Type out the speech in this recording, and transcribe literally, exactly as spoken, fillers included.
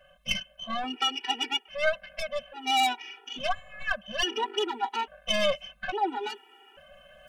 本当に風が強くてですね、気温がじゅうごキロもあって、雲もなく